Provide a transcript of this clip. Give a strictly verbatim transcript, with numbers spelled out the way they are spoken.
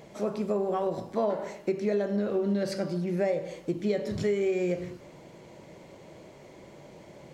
Une fois qu'il va au repas, et puis à la, aux noces quand il y va, et puis à toutes les...